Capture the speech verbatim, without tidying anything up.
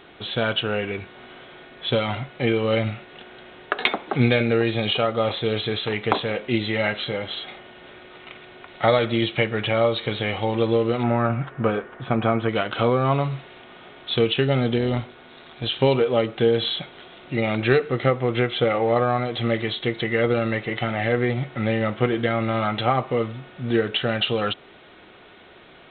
saturated. So either way. And then the reason it's shot glass is just so you can set easy access. I like to use paper towels because they hold a little bit more, but sometimes they got color on them. So what you're going to do is fold it like this. You're going to drip a couple drips of that water on it to make it stick together and make it kind of heavy. And then you're going to put it down on top of your tarantula.